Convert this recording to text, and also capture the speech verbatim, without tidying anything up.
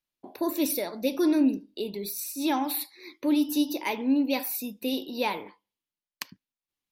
Professeur d'économie et de sciences politiques à l'université Yale.